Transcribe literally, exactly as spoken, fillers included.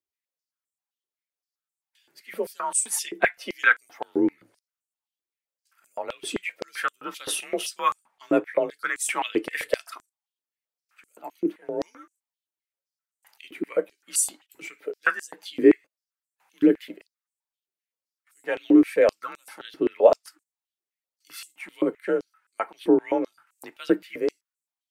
Ce qu'il faut faire ensuite, c'est activer la control room. Alors là aussi, tu peux le faire de deux façons, soit en appelant les connexions avec F quatre. Tu vas dans control room, et tu vois que ici, je peux la désactiver ou l'activer. Je peux également le faire dans la fenêtre de droite. Ici, tu vois que ma control room n'est pas activée.